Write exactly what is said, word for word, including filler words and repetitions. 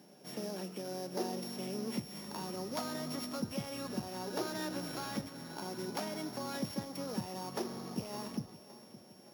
Feel like you're about to sink. I don't wanna just forget you, but I wanna be fine. I'll be waiting for a sign to light up.